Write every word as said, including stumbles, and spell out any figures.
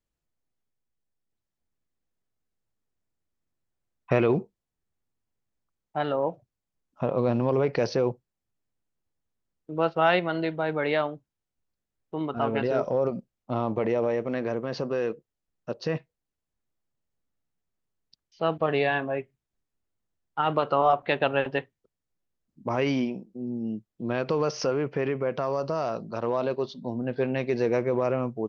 Hello. Hello. Hello अनमोल भाई, कैसे हो? बस भाई मनदीप भाई बढ़िया हूँ। तुम अरे बताओ कैसे बढ़िया। हो। और हाँ बढ़िया भाई, अपने घर में सब अच्छे? सब बढ़िया है भाई। आप बताओ आप क्या कर रहे थे। भाई हम्म, मैं तो बस अभी फिर ही बैठा हुआ था। घर वाले कुछ घूमने फिरने की जगह के बारे में पूछ